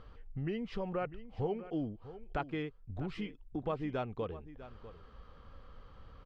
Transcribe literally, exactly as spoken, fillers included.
Ming সম্রাট হোং উ তাকে Gushi উপাধি দান করেন।